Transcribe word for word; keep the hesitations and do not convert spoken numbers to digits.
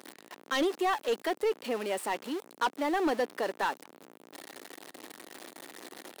आणि त्या एकत्रित ठेवण्यासाठी आपल्याला मदत करतात.